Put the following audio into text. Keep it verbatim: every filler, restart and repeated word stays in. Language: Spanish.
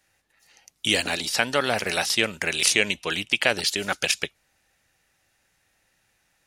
y analizando la relación religión y política desde una perspectiva